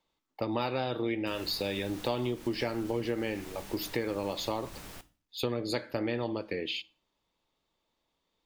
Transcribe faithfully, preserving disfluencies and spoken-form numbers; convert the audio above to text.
Tamara arruïnant-se i Antonio pujant bojament la costera de la sort són exactament el mateix.